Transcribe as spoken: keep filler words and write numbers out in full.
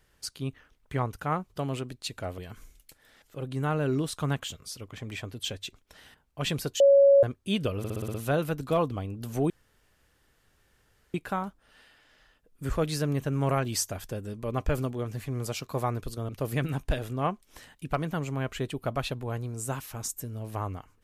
Piątka, to może być ciekawe. W oryginale Loose Connections, rok osiemdziesiąty trzeci. osiemset trzydzieści Idol, Velvet Goldmine, dwójka. Wychodzi ze mnie ten moralista wtedy, bo na pewno byłem tym filmem zaszokowany pod względem, to wiem na pewno. I pamiętam, że moja przyjaciółka Basia była nim zafascynowana.